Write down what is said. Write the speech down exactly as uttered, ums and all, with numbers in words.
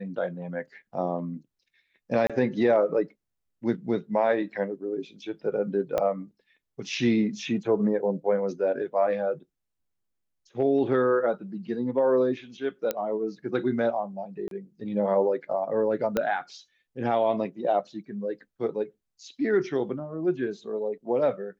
dynamic. Um, and I think, yeah, like with with my kind of relationship that ended, um, what she she told me at one point was that if I had told her at the beginning of our relationship that I was, because like we met online dating, and you know how like uh, or like on the apps, and how on like the apps you can like put like spiritual but not religious or like whatever.